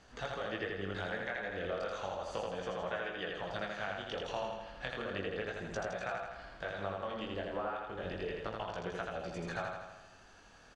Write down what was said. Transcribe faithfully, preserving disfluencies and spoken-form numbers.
ถ้าคุณอดิเรกมีปัญหาเรื่องการเงินเดี๋ยวเราจะขอส่งในส่วนของรายละเอียดของธนาคารที่เกี่ยวข้องให้คุณอดิเรกได้ตัดสินใจนะครับแต่เราต้องยืนยันว่าคุณอดิเรกต้องออกจากบริษัทเราจริงๆครับ